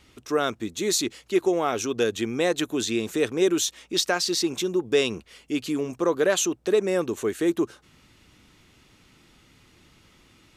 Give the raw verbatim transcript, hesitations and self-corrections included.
Trump disse que, com a ajuda de médicos e enfermeiros, está se sentindo bem e que um progresso tremendo foi feito